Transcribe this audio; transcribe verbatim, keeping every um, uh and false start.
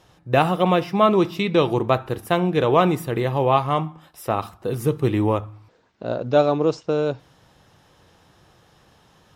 دا هغه ماشومان و چې د غربت ترڅنګ روانې سړې هوا هم سخت ځپلې وه. دغه مرسته